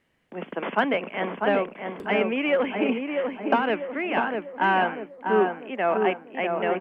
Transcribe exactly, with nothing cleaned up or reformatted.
with the funding, and funding. so and I immediately, I immediately thought of Freon. Um, um, you know, I, I know